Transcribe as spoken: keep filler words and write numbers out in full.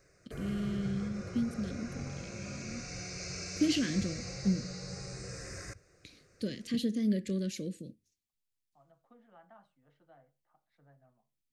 呃 Queensland 昆士兰州，嗯，对，它是在那个州的首府。啊，那昆士兰大学是在它是在那儿吗？